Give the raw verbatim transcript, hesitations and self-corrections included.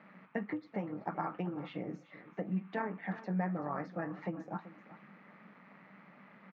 A good thing about English is that you don't have to memorize where the things are.